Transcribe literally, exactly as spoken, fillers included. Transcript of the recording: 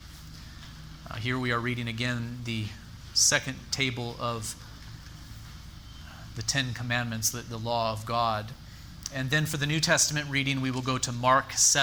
Uh, here we are reading again the second table of the Ten Commandments, the, the law of God. And then for the New Testament reading, we will go to Mark seven.